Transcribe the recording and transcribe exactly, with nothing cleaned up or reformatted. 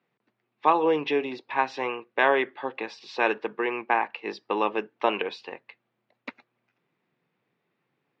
Following Jody's passing, Barry Purkis decided to bring back his beloved Thunderstick.